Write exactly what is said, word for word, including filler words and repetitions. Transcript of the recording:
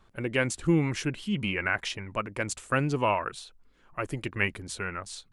And against whom should he be in action but against friends of ours? I think it may concern us.